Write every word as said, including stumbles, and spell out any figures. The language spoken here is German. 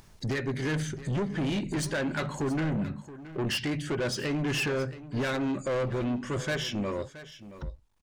Der Begriff Yuppie ist ein Akronym und steht für das englische Young Urban Professional.